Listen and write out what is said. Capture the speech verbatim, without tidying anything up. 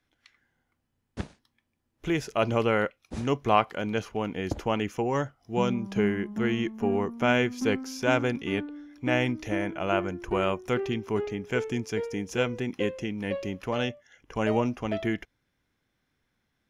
Place another note block, and this one is twenty-four. one, two, three, four, five, six, seven, eight, nine, ten, eleven, twelve, thirteen, fourteen, fifteen, sixteen, seventeen, eighteen, nineteen, twenty, twenty-one, twenty-two.